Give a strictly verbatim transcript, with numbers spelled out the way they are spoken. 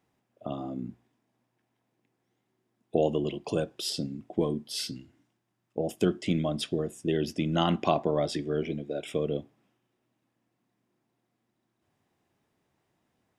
um, all the little clips and quotes and all thirteen months worth. There's the non-paparazzi version of that photo.